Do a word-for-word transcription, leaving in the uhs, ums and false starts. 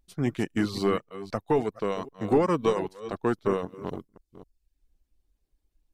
родственники из такого-то города, вот в такой-то